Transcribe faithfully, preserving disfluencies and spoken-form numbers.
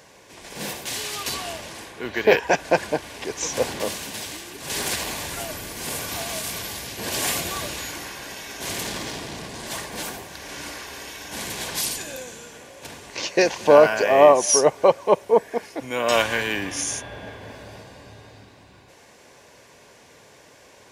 Ooh, good hit. Good stuff. Get fucked nice. up, bro. Nice.